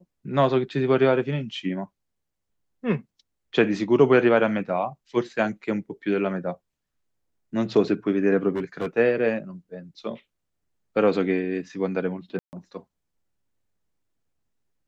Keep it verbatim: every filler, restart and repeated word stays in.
No, so che ci si può arrivare fino in cima. Mm. Cioè, di sicuro puoi arrivare a metà, forse anche un po' più della metà. Non so se puoi vedere proprio il cratere, non penso, però so che si può andare molto in alto.